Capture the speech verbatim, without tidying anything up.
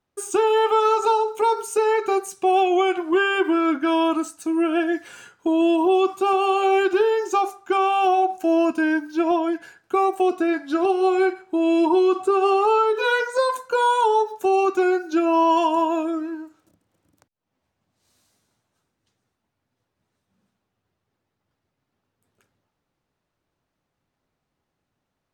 Save us all from Satan's power when we will go astray. Oh, tidings of comfort and joy, comfort and joy. Oh, tidings of comfort and joy.